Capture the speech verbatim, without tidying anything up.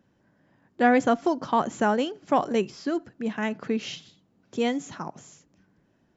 there is a food court selling Frog Leg Soup behind Christian's house